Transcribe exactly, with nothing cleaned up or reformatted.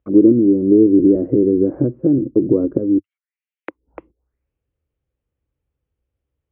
gura emirembe ebiri yaheereza Hassan ogwa kabiri.